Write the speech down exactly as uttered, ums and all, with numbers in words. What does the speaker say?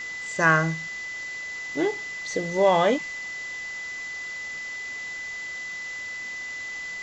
Sa. Mm? Se vuoi.